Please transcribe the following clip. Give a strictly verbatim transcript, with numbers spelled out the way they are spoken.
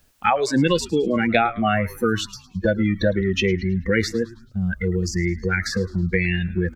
I was in middle school when I got my first W W J D bracelet. Uh, it was a black silicone band with